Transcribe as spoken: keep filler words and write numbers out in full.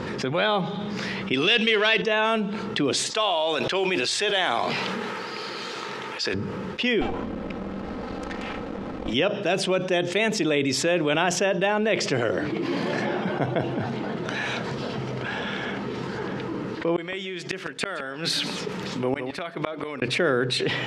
I said, well, he led me right down to a stall and told me to sit down. I said, pew. Yep, that's what that fancy lady said when I sat down next to her. Well, we may use different terms, but when you talk about going to church,